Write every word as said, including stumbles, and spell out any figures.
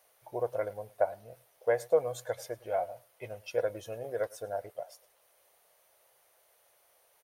Sicuro tra le montagne, questo non scarseggiava, e non c'era bisogno di razionare i pasti.